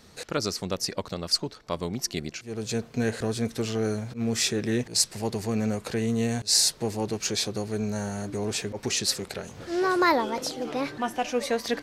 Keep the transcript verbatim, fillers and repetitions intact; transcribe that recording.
Prezes Fundacji Okno na Wschód Paweł Mickiewicz. Wielodzietnych rodzin, którzy musieli z powodu wojny na Ukrainie, z powodu prześladowań na Białorusi opuścić swój kraj. No malować lubię. Ma starszą siostrę,